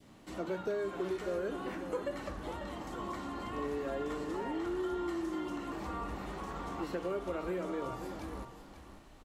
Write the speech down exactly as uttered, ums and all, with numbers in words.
Acá está el culito, ¿eh? Y ahí... Y se come por arriba, amigos.